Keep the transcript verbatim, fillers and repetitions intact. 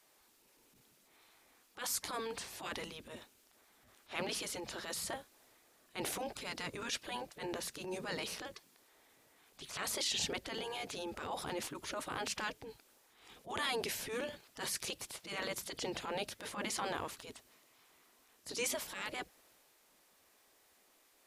Was kommt vor der Liebe? Heimliches Interesse? Ein Funke, der überspringt, wenn das Gegenüber lächelt? Die klassischen Schmetterlinge, die im Bauch eine Flugshow veranstalten? Oder ein Gefühl, das kickt wie der letzte Gin Tonic, bevor die Sonne aufgeht? Zu dieser Frage